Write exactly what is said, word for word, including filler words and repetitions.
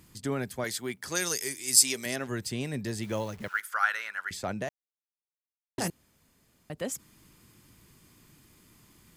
He's doing it twice a week. Clearly, is he a man of routine, and does he go like every Friday and every Sunday? At this